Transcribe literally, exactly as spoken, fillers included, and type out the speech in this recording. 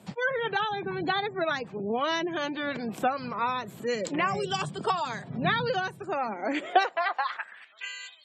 four hundred dollars and we got it for like one hundred and something odd cents. Now we lost the car. Now we lost the car.